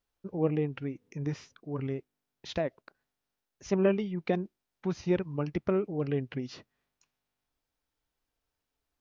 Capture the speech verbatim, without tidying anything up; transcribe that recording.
overlay entry in this overlay stack. Similarly, you can push here multiple overlay entries.